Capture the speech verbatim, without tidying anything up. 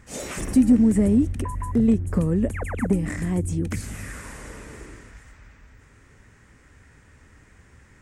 Studio Mosaïque, l'école des radios.